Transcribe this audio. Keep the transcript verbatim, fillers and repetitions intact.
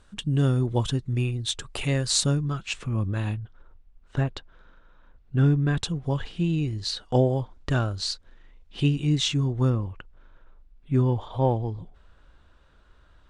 know what it means to care so much for a man that, no matter what he is or does, he is your world, your whole.